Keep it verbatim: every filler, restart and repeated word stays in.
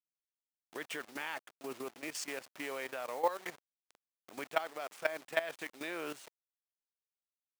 Richard Mack was with me, C S P O A dot org, and we talked about fantastic news